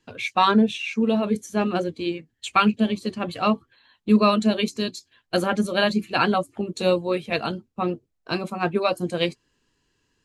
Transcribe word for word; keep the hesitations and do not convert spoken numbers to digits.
Spanischschule habe ich zusammen, also die Spanisch unterrichtet, habe ich auch Yoga unterrichtet. Also hatte so relativ viele Anlaufpunkte, wo ich halt anfang, angefangen habe, Yoga zu unterrichten.